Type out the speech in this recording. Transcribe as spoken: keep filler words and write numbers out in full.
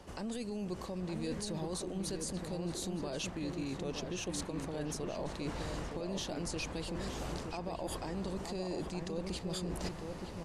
Anregungen bekommen, die wir zu Hause umsetzen können, zum Beispiel die Deutsche Bischofskonferenz oder auch die polnische anzusprechen, aber auch Eindrücke, die deutlich machen,